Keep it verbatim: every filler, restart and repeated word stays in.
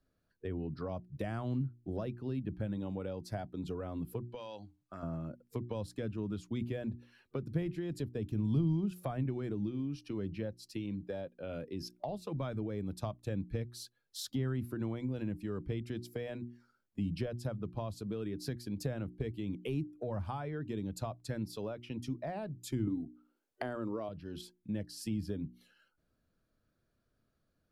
They will drop down, likely, depending on what else happens around the football uh, football schedule this weekend. But the Patriots, if they can lose, find a way to lose to a Jets team that uh, is also, by the way, in the top ten picks, scary for New England. And if you're a Patriots fan, the Jets have the possibility at six and ten of picking eighth or higher, getting a top ten selection to add to Aaron Rodgers next season.